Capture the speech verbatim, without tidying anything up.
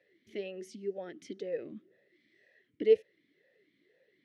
things you want to do. But if